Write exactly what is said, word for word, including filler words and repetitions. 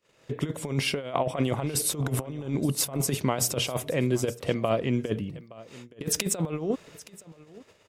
Glückwunsch auch an Johannes zur gewonnenen U zwanzig Meisterschaft Ende September in Berlin. Jetzt geht's aber los.